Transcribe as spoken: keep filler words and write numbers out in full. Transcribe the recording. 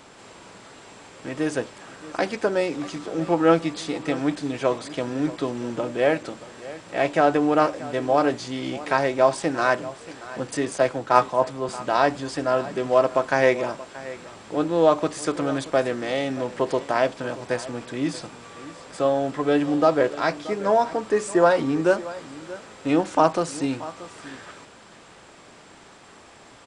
Bem interessante. Aqui também, um problema que tem muito nos jogos que é muito mundo aberto, é aquela demora, demora de carregar o cenário. Quando você sai com o carro com alta velocidade e o cenário demora para carregar. Quando aconteceu também no Spider-Man, no Prototype também acontece muito isso. São problemas de mundo aberto. Aqui não aconteceu ainda nenhum fato assim.